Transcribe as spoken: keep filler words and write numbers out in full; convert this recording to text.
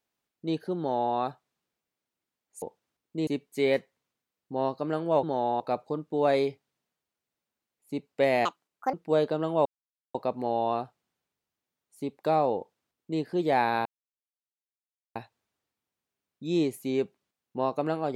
นี่คือหมอนี่สิบเจ็ดหมอกำลังเว้าหมอกับคนป่วยสิบแปดคนป่วยกำลังเว้ากับหมอสิบเก้านี่คือยายี่สิบหมอกำลังเอา